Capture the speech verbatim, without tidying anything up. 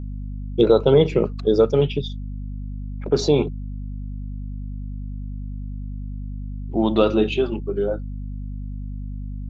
Exatamente, ó. Exatamente isso. Tipo assim, o do atletismo, tá ligado?